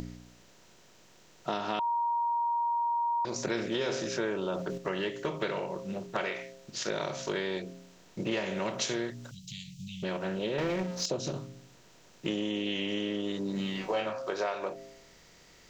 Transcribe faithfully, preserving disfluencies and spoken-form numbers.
Ajá, esos tres días hice la- el proyecto, pero no paré. O sea, fue día y noche, me bañé. Y bueno, pues ya lo,